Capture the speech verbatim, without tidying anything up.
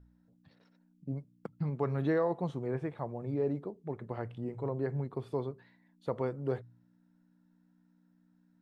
Y, pues no he llegado a consumir ese jamón ibérico porque pues aquí en Colombia es muy costoso. O sea, pues lo